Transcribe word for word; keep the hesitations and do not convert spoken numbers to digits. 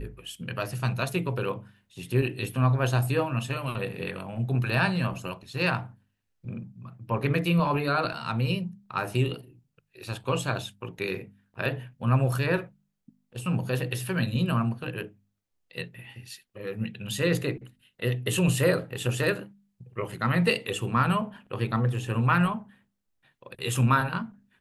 eh, pues me parece fantástico, pero si estoy, esto es una conversación, no sé, eh, un cumpleaños o lo que sea, mm, ¿por qué me tengo que obligar a mí a decir esas cosas? Porque, a ver, una mujer es una mujer, es femenino, una mujer, eh, eh, es- eh, no sé, es que es, es un ser, es un ser, lógicamente, es humano, lógicamente es un ser humano, es humana,